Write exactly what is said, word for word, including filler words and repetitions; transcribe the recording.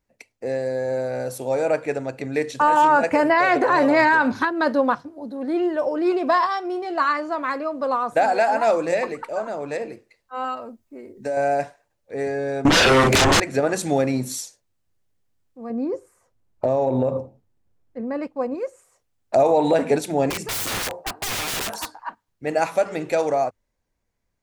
آه، صغيره كده ما كملتش، تحس اه انها كان كانت قاعد تتهرم عليها كده. محمد ومحمود. قولي لي قولي لي بقى مين اللي عزم عليهم لا بالعصير؟ لا، انا لا. اقولها لك، انا اقولها لك. اه اوكي. ده آه، ملك زمان اسمه ونيس. ونيس. اه والله. الملك ونيس. اه والله كان اسمه ونيس، من احفاد من كورة.